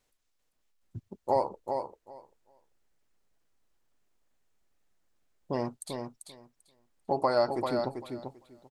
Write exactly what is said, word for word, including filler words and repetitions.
O, o, o. Hı, hı. O bayağı O bayağı kötüydü. kötüydü.